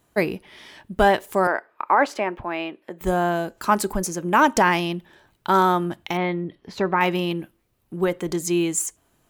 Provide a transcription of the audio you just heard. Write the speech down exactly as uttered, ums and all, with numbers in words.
free. But for our standpoint, the consequences of not dying um, and surviving with the disease